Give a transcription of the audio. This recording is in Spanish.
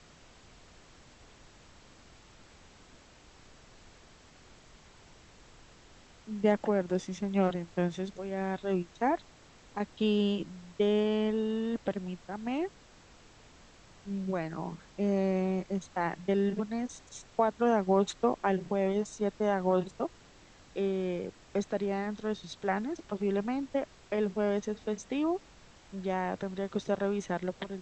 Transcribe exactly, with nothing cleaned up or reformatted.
De acuerdo, sí, señor. Entonces voy a revisar aquí del, permítame, bueno, eh, está del lunes cuatro de agosto al jueves siete de agosto. eh, estaría dentro de sus planes, posiblemente. El jueves es festivo, ya tendría que usted revisarlo por el